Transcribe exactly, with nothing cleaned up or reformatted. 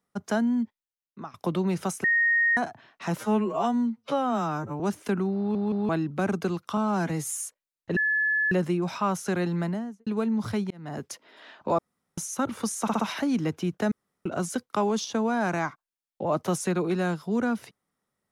مع قدوم فصل حيث الأمطار والثلوج والبرد القارس الذي يحاصر المنازل والمخيمات، والصرف الصحي التي تملأ الأزقة والشوارع وتصل إلى غرف